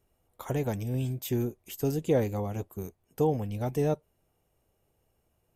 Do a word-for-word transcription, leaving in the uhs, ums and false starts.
彼が入院中、人づきあいが悪く、どうも苦手だった